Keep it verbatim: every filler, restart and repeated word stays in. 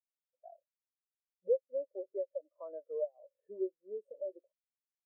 This week we'll hear from Connor Burrell, who was recently the